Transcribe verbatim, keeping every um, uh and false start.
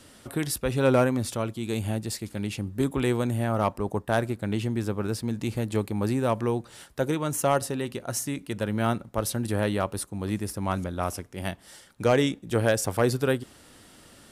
Kit special alarm install की गई हैं जिसकी कंडीशन बिल्कुल ए वन है और आप लोगों को टायर की कंडीशन भी ज़बरदस्त मिलती है, जो कि मज़ीद आप लोग तकरीबन साठ से लेकर अस्सी के दरमियान परसेंट जो है ये आप इसको मज़ीद इस्तेमाल में ला सकते हैं। गाड़ी जो है सफाई सुथरा की